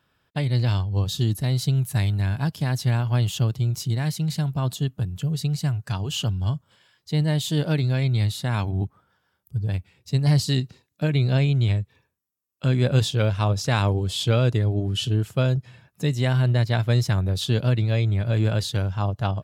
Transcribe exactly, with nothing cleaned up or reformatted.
嗨，大家好，我是占星宅男阿奇阿奇拉，欢迎收听其他星象报之本周星象搞什么。现在是二零二一年下午，不对，现在是二零二一年二月二十二号下午十二点五十分。这集要和大家分享的是二零二一年二月二十二号到